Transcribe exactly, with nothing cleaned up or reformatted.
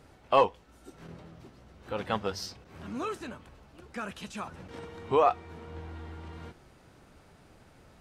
Oh. Got a compass. I'm losing him. Gotta catch up. What?